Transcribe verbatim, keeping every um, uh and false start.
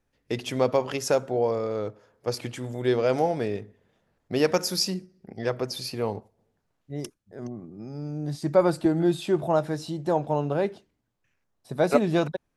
et que tu m'as pas pris ça pour, euh, parce que tu voulais vraiment, mais mais il n'y a pas de souci. Il n'y a pas de souci, Léandre. Mais euh, c'est pas parce que monsieur prend la facilité en prenant Drake. C'est facile de dire Drake.